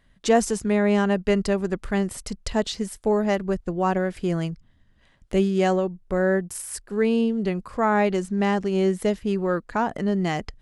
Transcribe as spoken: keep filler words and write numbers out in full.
just as Mariana bent over the prince to touch his forehead with the water of healing. The yellow bird screamed and cried as madly as if he were caught in a net.